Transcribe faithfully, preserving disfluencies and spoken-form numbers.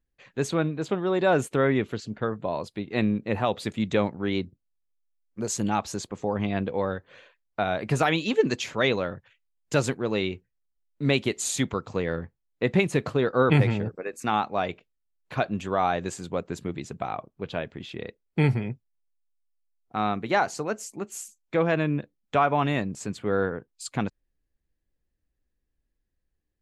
This one, this one really does throw you for some curveballs, and it helps if you don't read the synopsis beforehand, or because uh, I mean, even the trailer doesn't really make it super clear. It paints a clearer mm-hmm. picture, but it's not like cut and dry. This is what this movie's about, which I appreciate. Mm-hmm. Um, but yeah, so let's let's go ahead and dive on in, since we're kind of